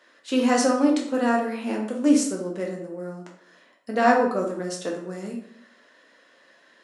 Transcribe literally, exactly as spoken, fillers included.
She has only to put out her hand the least little bit in the world, and I will go the rest of the way.